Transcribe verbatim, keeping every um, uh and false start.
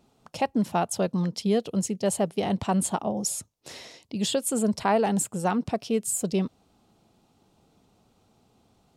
Kettenfahrzeug montiert und sieht deshalb wie ein Panzer aus. Die Geschütze sind Teil eines Gesamtpakets, zu dem